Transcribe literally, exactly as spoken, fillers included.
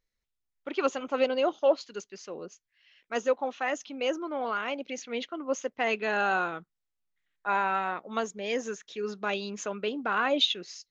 Porque você não tá vendo nem o rosto das pessoas. Mas eu confesso que mesmo no online, principalmente quando você pega uh, umas mesas que os buy-ins são bem baixos,